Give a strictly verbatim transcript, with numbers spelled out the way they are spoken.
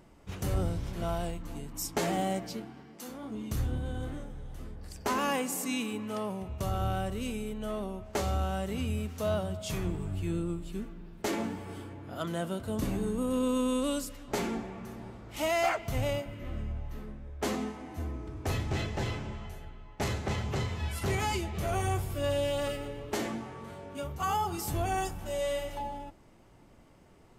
Look like it's magic. Oh yeah. 'Cause I see nobody, nobody but you, you, you. I'm never confused. Hey, hey. Still you're perfect. You're always worth it.